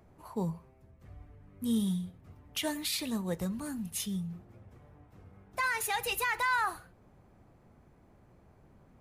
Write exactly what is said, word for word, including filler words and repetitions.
虎，你装饰了我的梦境。大小姐驾到！